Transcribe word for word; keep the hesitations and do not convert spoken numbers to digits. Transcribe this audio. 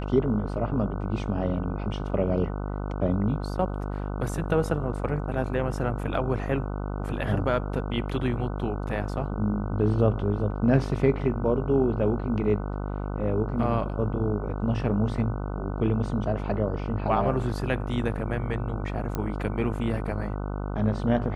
كتير بصراحة ما بتجيش معايا، يعني ما بحبش اتفرج عليها. فاهمني؟ بالظبط. بس انت مثلا لو اتفرجت عليها هتلاقي مثلا في الاول حلو، وفي الاخر اه. بقى بت- بيبتدوا يمطوا وبتاع، صح؟ م، بالظبط بالظبط نفس فكرة برضو ذا ووكينج ديد. ووكينج ديد اه. برضو اتناشر موسم، وكل موسم مش عارف حاجة وعشرين حلقة. وعملوا سلسلة جديدة كمان منه، مش عارف وبيكملوا فيها كمان. انا سمعت